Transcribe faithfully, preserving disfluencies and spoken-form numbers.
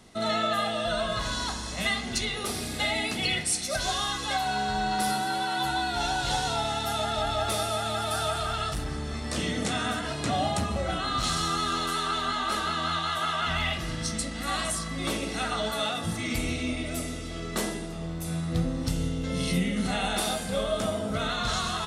And you make it stronger. You had no right to ask me how I feel. You have no